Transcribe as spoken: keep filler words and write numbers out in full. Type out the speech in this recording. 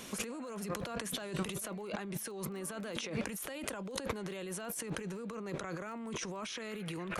После выборов депутаты ставят перед собой амбициозные задачи. Предстоит работать над реализацией предвыборной программы «Чувашия. Регион